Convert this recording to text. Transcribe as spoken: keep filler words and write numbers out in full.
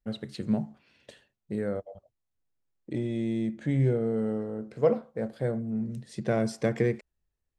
respectivement. Et, euh, et puis, euh, puis voilà. Et après, on- si tu as, si t'as